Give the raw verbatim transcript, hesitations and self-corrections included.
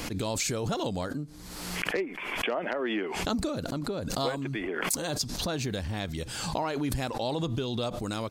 The Golf Show. Hello, Martin. Hey, John, how are you? I'm good. I'm good. Glad um, to be here. It's a pleasure to have you. All right, we've had all of the build-up. We're now